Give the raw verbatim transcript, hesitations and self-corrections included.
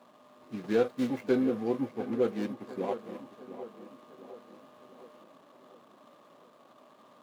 Die Wertgegenstände wurden vorübergehend beschlagnahmt.